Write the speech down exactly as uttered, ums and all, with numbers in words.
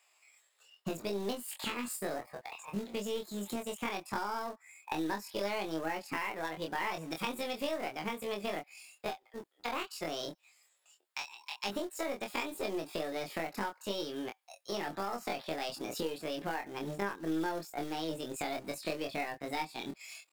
has been miscast a little bit. I think because he's kind of tall and muscular and he works hard. A lot of people are. He's a defensive midfielder, defensive midfielder. But, but actually, I, I think sort of defensive midfielders for a top team, you know, ball circulation is hugely important, and he's not the most amazing sort of distributor of possession.